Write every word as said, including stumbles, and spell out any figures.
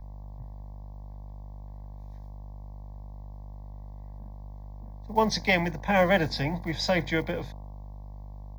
So once again, with the power of editing, we've saved you a bit of